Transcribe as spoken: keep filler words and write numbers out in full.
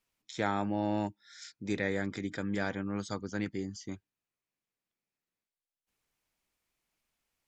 chiamo, direi anche di cambiare, non lo so cosa ne pensi.